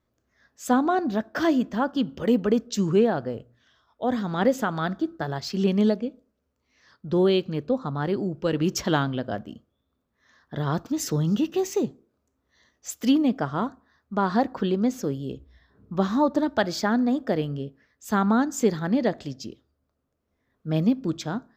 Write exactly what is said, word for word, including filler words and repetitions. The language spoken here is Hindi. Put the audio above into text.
सामान रखा ही था कि बड़े बड़े चूहे आ गए और हमारे सामान की तलाशी लेने लगे। दो एक ने तो हमारे ऊपर भी छलांग लगा दी। रात में सोएंगे कैसे? स्त्री ने कहा, बाहर खुले में सोइए, वहाँ उतना परेशान नहीं करेंगे, सामान सिरहाने रख लीजिए। मैंने पूछा,